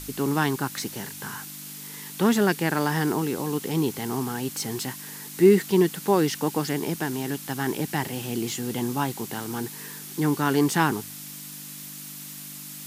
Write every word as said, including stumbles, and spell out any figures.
vitun vain kaksi kertaa. Toisella kerralla hän oli ollut eniten oma itsensä, pyyhkinyt pois koko sen epämiellyttävän epärehellisyyden vaikutelman, jonka olin saanut